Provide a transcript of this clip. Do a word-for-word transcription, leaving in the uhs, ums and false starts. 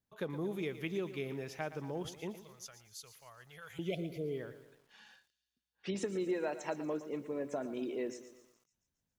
a movie, a video game that's had the most influence on you so far in your young career? Piece of media that's had the most influence on me is